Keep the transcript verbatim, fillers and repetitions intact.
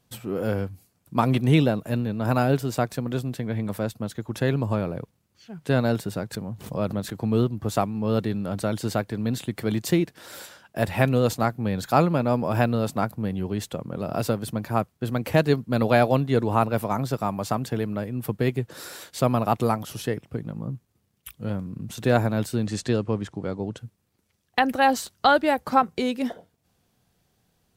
øh, mange i den helt anden ende, og han har altid sagt til mig, det er sådan en ting, der hænger fast, man skal kunne tale med høj og lav. Ja. Det har han altid sagt til mig, og at man skal kunne møde dem på samme måde, og det er en, han har altid sagt, det er en menneskelig kvalitet, at have noget at snakke med en skraldemand om, og have noget at snakke med en jurist om. Eller, altså, hvis man kan, hvis man kan det, manøvrere rundt i, og du har en referenceramme og samtaleemner inden for begge, så er man ret langt socialt på en eller anden måde. Um, så det har han altid insisteret på, at vi skulle være gode til. Andreas Odbjerg kom ikke